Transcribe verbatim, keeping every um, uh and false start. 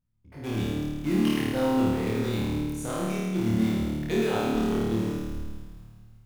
എനിക്ക് കിട്ടാവുന്ന വേദനയും സാങ്കേതിക വിദ്യയും എന്നെ അത്ഭുതപ്പെടുത്തുന്നു.